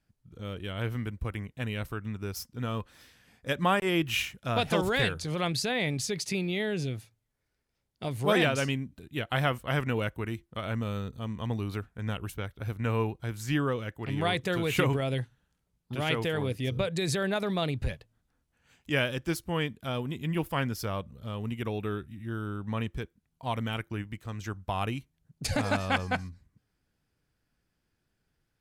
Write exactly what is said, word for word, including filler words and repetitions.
Uh, yeah, I haven't been putting any effort into this. No, at my age, uh, but the rent is what I'm saying. sixteen years of of rent. Well, yeah, I mean, yeah, I have I have no equity. I'm a I'm, I'm a loser in that respect. I have no I have zero equity. I'm right there with show, you, brother. Right there with it, you. So. But is there another money pit? Yeah, at this point, uh, when you, and you'll find this out uh, when you get older, your money pit automatically becomes your body. Um,